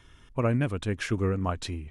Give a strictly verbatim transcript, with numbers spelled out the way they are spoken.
But I never take sugar in my tea.